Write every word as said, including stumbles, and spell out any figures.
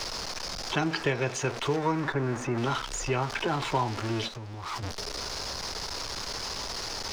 Dank der Rezeptoren können sie nachts Jagd auf Warmblüter machen.